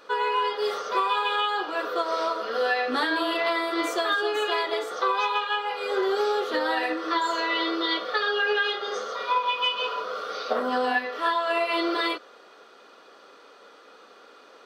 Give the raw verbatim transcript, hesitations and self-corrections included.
Money and social status are illusions. Your power and my power are the same. Your power and my